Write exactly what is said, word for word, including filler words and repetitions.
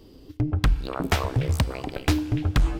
Your phone is ringing.